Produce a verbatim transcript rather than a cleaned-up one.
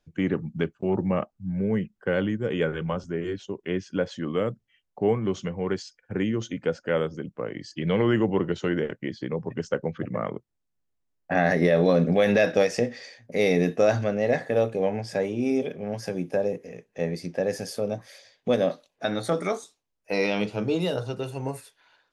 de forma muy cálida y además de eso es la ciudad con los mejores ríos y cascadas del país. Y no lo digo porque soy de aquí, sino porque está confirmado. Ah, ya, buen, buen dato ese. Eh, de todas maneras, creo que vamos a ir, vamos a evitar eh, eh, visitar esa zona. Bueno, a nosotros, eh, a mi familia, nosotros somos